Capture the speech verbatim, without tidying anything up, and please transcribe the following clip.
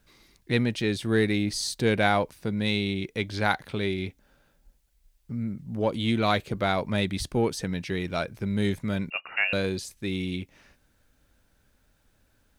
images really stood out for me exactly what you like about maybe sports imagery, like the movement, okay. the